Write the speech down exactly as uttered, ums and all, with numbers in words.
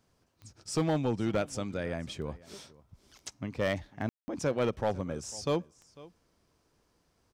Someone will do that someday, I'm sure. Okay, and points out where the problem is. So,